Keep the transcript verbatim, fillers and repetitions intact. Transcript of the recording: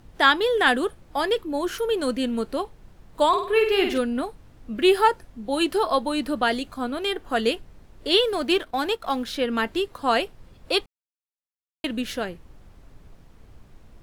তামিলনাড়ুর অনেক মৌসুমী নদীর মতো কংক্রিটের জন্য বৃহৎ বৈধ অবৈধ বালি খননের ফলে এই নদীর অনেক অংশের মাটি ক্ষয় এক বিষয়।